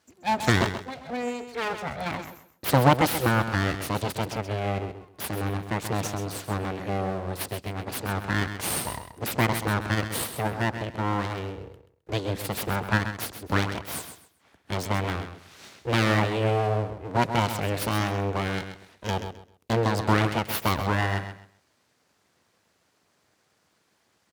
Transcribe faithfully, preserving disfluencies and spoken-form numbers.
So what the smallpox, I just interviewed someone in First Nations woman who was speaking of the smallpox, the spread of smallpox through her people and the use of smallpox blankets as they're known. Now, you, with this, are you saying that uh, in those blankets that were